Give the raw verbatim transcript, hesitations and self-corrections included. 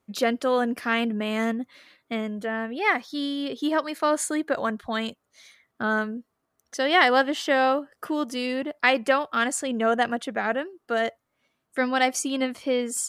gentle and kind man. And um, yeah, he he helped me fall asleep at one point. Um, so yeah, I love his show. Cool dude. I don't honestly know that much about him, but from what I've seen of his